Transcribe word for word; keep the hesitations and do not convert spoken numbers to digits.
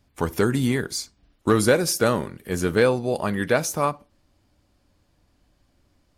for thirty years. Rosetta Stone is available on your desktop